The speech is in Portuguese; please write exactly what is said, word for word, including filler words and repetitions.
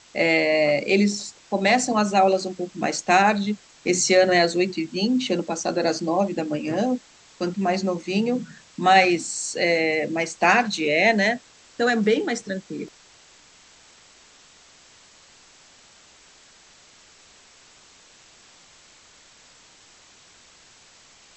é, eles começam as aulas um pouco mais tarde, esse ano é às oito e vinte, ano passado era às nove da manhã, quanto mais novinho, mais, é, mais tarde é, né? Então é bem mais tranquilo.